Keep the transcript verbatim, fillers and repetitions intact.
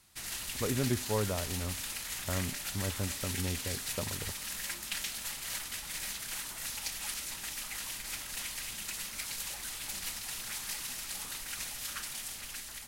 But even before that, you know, um, my friends saw me naked some of it.